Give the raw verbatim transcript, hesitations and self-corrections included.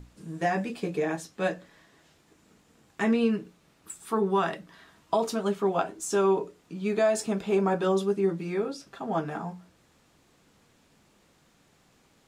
That'd be kick-ass, but I mean, for what? Ultimately for what? So you guys can pay my bills with your views? Come on now.